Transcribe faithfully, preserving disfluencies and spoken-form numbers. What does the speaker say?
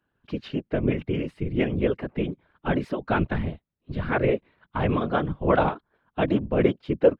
ᱠᱤᱪᱷᱤ Tamil TV serial ᱧᱮᱞ ᱠᱟᱛᱮᱧ ᱟᱹᱲᱤᱥᱚᱜ ᱠᱟᱱ ᱛᱟᱦᱮᱸ, ᱡᱟᱦᱟᱸᱨᱮ ᱟᱭᱢᱟ ᱜᱟᱱ ᱦᱚᱲᱟᱜ ᱟᱹᱰᱤ ᱵᱟᱹᱲᱤᱡ ᱪᱤᱛᱟᱹᱨ